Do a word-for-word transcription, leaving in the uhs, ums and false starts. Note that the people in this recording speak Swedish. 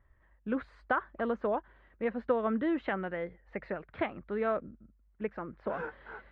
lusta eller så. Men jag förstår om du känner dig sexuellt kränkt och jag liksom så.